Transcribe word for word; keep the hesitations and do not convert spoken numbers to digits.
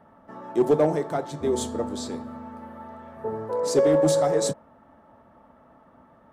Eu vou dar um recado de Deus para você. Você veio buscar resposta.